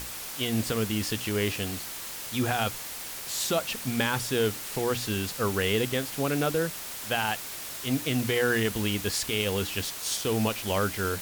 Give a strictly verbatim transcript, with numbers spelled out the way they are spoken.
in some of these situations, you have such massive forces arrayed against one another that in, invariably the scale is just so much larger